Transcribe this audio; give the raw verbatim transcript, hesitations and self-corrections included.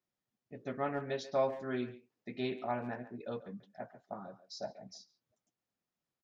If the runner missed all three, the gate automatically opened after five seconds.